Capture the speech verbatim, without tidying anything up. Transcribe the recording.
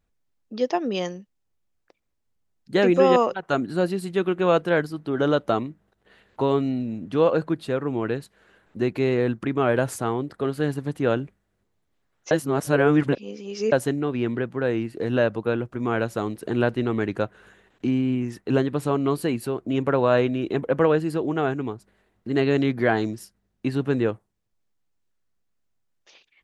Yo también. Ya vino ya Tipo, la TAM. O sea, sí, sí, yo creo que va a traer su tour a la TAM con... Yo escuché rumores de que el Primavera Sound, ¿conoces ese festival? ¿Sabes? No va a ser en sí, sí, sí. hace en noviembre por ahí, es la época de los Primavera Sounds en Latinoamérica. Y el año pasado no se hizo, ni en Paraguay, ni... En, en Paraguay se hizo una vez nomás. Tenía que venir Grimes y suspendió.